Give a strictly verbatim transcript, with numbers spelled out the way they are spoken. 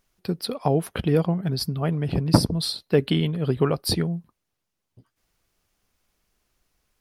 zur Aufklärung eines neuen Mechanismus der Genregulation.